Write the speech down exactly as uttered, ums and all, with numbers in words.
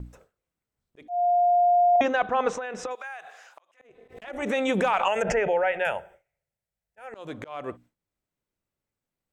in that promised land so bad. Okay, everything you've got on the table right now. I don't know that God